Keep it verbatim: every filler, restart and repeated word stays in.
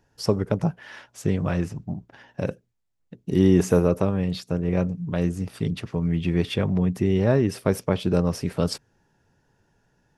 soube cantar. Sim, mas é, isso, exatamente, tá ligado? Mas enfim, tipo, eu me divertia muito e é isso, faz parte da nossa infância.